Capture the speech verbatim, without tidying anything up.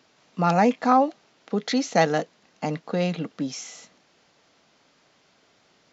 Ma Lai Gao Putri Salad and Kueh Lupis